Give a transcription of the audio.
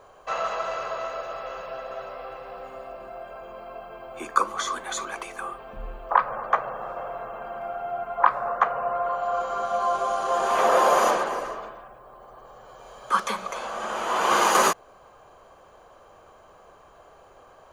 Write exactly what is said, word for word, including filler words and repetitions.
¿Y cómo suena su latido? Potente.